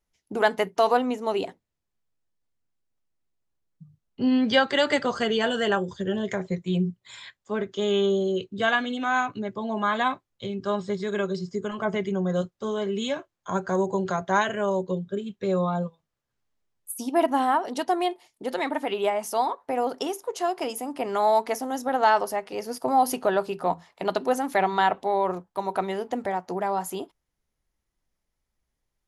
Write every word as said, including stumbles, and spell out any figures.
durante todo el mismo día? Mm, Yo creo que cogería lo del agujero en el calcetín, porque yo a la mínima me pongo mala, entonces yo creo que si estoy con un calcetín húmedo todo el día, acabo con catarro o con gripe o algo. Sí, ¿verdad? Yo también, yo también preferiría eso, pero he escuchado que dicen que no, que eso no es verdad, o sea, que eso es como psicológico, que no te puedes enfermar por como cambios de temperatura o así.